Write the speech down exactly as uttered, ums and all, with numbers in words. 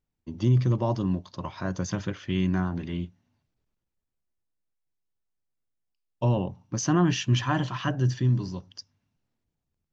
اديني كده بعض المقترحات، اسافر فين، اعمل ايه؟ اه بس انا مش مش عارف احدد فين بالظبط.